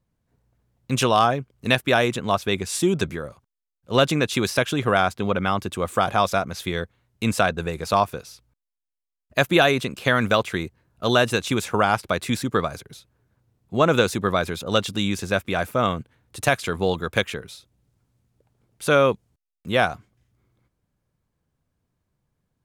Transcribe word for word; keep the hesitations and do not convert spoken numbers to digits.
In July, an F B I agent in Las Vegas sued the Bureau, alleging that she was sexually harassed in what amounted to a frat house atmosphere inside the Vegas office. F B I agent Karen Veltri alleged that she was harassed by two supervisors. One of those supervisors allegedly used his F B I phone to text her vulgar pictures. So, yeah.